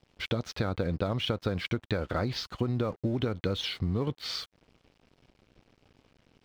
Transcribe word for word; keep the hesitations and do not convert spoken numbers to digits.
Staatstheater in Darmstadt sein Stück Der Reichsgründer oder das Schmürz.